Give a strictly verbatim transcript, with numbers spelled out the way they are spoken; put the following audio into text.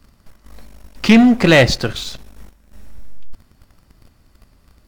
Kim Kleisters.